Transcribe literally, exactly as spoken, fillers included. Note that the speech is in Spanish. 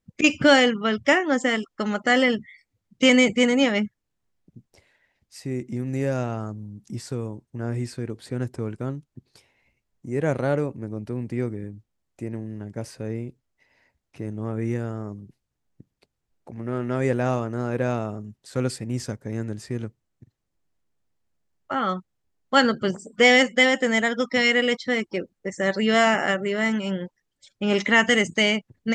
pico del volcán, o sea, el- como tal, el, tiene, tiene nieve. Sí, y un día mm, hizo, una vez hizo erupción este volcán y era raro, me contó un tío que tiene una casa ahí, que no había, como no, no había lava, nada, era solo cenizas caían del cielo. Wow. Bueno, pues debe, debe tener algo que ver el hecho de que pues arriba, arriba en, en, en el cráter esté